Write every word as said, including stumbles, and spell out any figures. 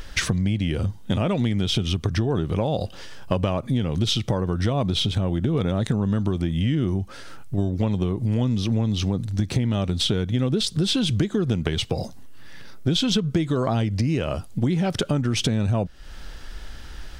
from media, and I don't mean this as a pejorative at all, about, you know, this is part of our job, this is how we do it. And I can remember that you were one of the ones ones that came out and said, you know, this this is bigger than baseball. This is a bigger idea. We have to understand how